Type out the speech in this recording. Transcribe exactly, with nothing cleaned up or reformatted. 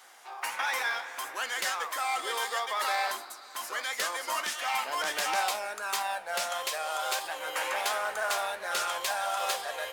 When I get the car, when I get the car, when I get the money car, money car.